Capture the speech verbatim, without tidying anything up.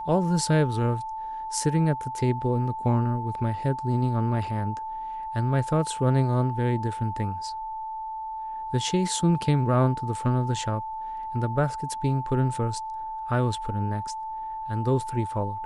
All this I observed, sitting at the table in the corner with my head leaning on my hand, and my thoughts running on very different things. The chaise soon came round to the front of the shop, and the baskets being put in first, I was put in next, and those three followed.